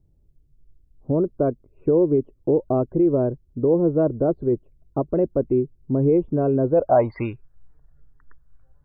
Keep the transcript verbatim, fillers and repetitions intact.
ਹੁਣ ਤੱਕ ਸ਼ੋਅ ਵਿੱਚ ਉਹ ਆਖਰੀ ਵਾਰ ਦੋ ਹਜ਼ਾਰ ਦਸ ਵਿੱਚ ਆਪਣੇ ਪਤੀ ਮਹੇਸ਼ ਨਾਲ ਨਜ਼ਰ ਆਈ ਸੀ।